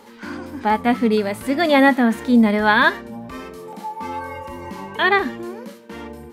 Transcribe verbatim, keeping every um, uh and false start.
バタフリーはすぐにあなたを好きになるわ。あら、